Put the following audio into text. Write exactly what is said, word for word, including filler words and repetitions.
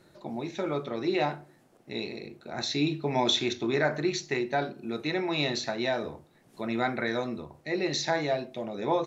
como hizo el otro día, eh, así como si estuviera triste y tal, lo tiene muy ensayado con Iván Redondo. Él ensaya el tono de voz,